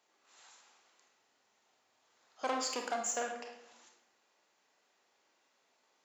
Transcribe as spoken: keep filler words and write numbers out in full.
русский концерт